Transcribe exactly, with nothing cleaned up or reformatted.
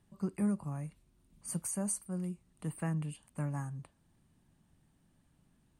Local Iroquois successfully defended their land.